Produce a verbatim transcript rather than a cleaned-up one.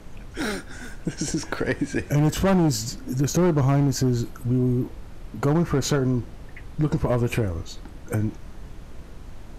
This is crazy. And it's funny, is the story behind this is we were going for a certain, looking for other trailers, and